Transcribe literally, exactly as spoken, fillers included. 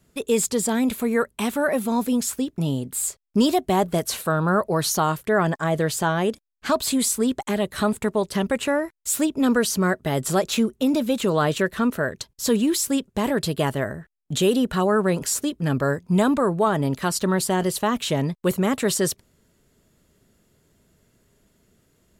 is designed for your ever-evolving sleep needs. Need a bed that's firmer or softer on either side? Helps you sleep at a comfortable temperature? Sleep Number Smart Beds let you individualize your comfort, so you sleep better together. J D Power ranks Sleep Number number one in customer satisfaction with mattresses.